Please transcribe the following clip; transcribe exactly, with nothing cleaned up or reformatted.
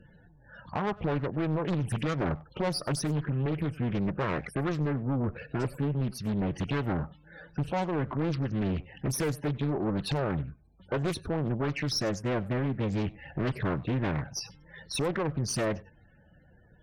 I'll reply that we're not even together. Plus, I say you can make her food in the back. There is no rule that the food needs to be made together. The father agrees with me and says they do it all the time. At this point, the waitress says they are very busy and they can't do that. So I got up and said,